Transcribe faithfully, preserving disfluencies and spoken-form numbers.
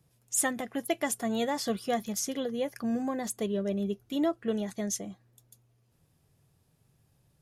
Santa Cruz de Castañeda surgió hacia el siglo diez como un monasterio benedictino cluniacense.